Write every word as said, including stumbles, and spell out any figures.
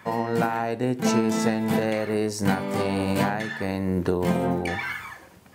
Don't like the chase and there is nothing I can do.